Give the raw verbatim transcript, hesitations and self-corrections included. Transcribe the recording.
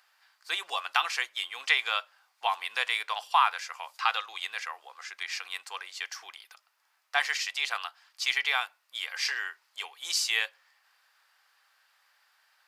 所以我们当时引用这个网民的这一段话的时候，他的录音的时候，我们是对声音做了一些处理的。但是实际上呢，其实这样也是有一些